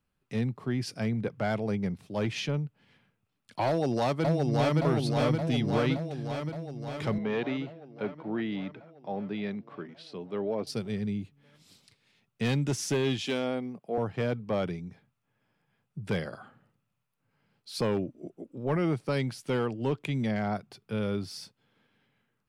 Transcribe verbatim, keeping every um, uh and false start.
increase aimed at battling inflation. All eleven, all eleven members eleven, of the rate eleven, eleven, committee agreed on the increase. So there wasn't any indecision or headbutting there. So one of the things they're looking at is